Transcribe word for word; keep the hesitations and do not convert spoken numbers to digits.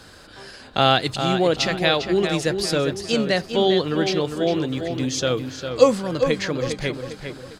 Uh, if you uh, want to check out check all of these episodes in their full and original form, then you can do so over on the Patreon, which is Patreon.